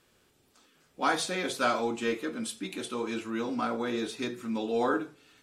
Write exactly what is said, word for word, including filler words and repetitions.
Why sayest thou, O Jacob, and speakest, O Israel, my way is hid from the Lord?